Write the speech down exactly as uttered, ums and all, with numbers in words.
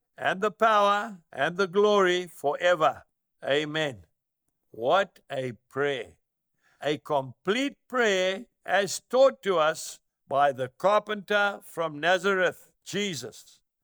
and the power and the glory forever. Amen. What a prayer. A complete prayer as taught to us by the carpenter from Nazareth, Jesus.